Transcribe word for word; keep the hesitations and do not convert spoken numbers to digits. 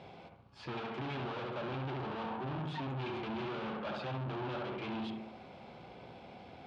Se describe modestamente como un simple ingeniero aeroespacial de una pequeña ciudad.